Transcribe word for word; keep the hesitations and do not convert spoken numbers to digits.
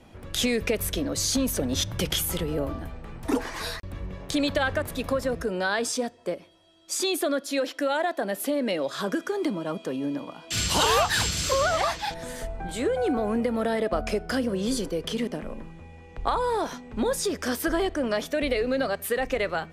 吸血鬼の神祖に匹敵するような。君と暁古城君が愛し合って神祖の血を引く新たな生命を育んでもらうというのは。はあ、じゅうにんも産んでもらえれば結界を維持できるだろう。ああ、もし春日谷君が一人で産むのが辛ければ